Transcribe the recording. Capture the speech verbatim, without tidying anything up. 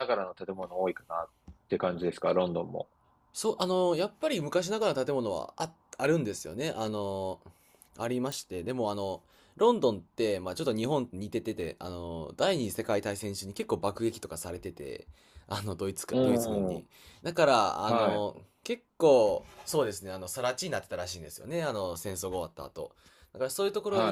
ながらの建物多いかなって感じですか、ロンドンも。そう、あの、やっぱり昔ながらの建物はあ、あるんですよね。あの、ありまして。でも、あの、ロンドンって、まあちょっと日本と似ててて、あの、第二次世界大戦中に結構爆撃とかされてて、あの、ドイツか、うドイツ軍ん。に。だから、あはい。の、結構、そうですね、あの、更地になってたらしいんですよね、あの、戦争が終わった後。だからそういうところを見